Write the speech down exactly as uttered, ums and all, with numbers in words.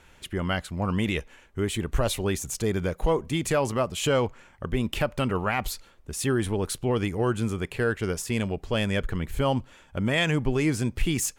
H B O Max and Warner Media, who issued a press release that stated that, quote, details about the show are being kept under wraps. The series will explore the origins of the character that Cena will play in the upcoming film, a man who believes in peace